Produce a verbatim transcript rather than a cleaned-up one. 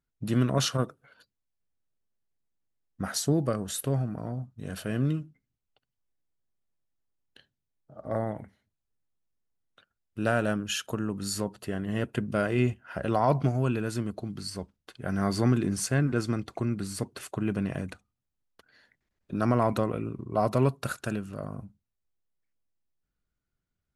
دي من اشهر. محسوبة وسطهم، اه يا فاهمني. اه لا لا، مش كله بالظبط، يعني هي بتبقى ايه، ح- العظم هو اللي لازم يكون بالظبط، يعني عظام الانسان لازم أن تكون بالظبط في كل بني ادم. انما العضل... العضلات تختلف. اه